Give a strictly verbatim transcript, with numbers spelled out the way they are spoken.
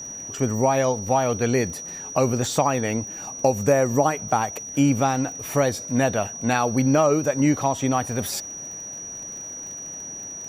With Real Valladolid over the signing of their right back Ivan Fresneda. Now we know that Newcastle United have